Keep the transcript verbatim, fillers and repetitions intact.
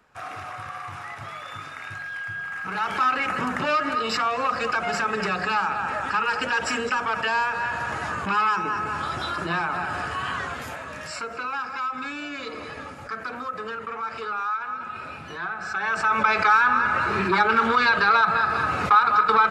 Berapa ribu pun insya Allah kita bisa menjaga karena kita cinta pada Malang. Ya. Setelah kami ketemu dengan perwakilan, ya, saya sampaikan yang nemui adalah Pak Ketua